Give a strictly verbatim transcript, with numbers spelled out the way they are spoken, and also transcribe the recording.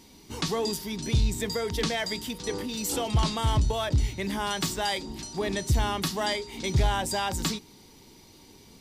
Rosary beads and Virgin Mary keep the peace on my mind. But in hindsight, when the time's right, in God's eyes is he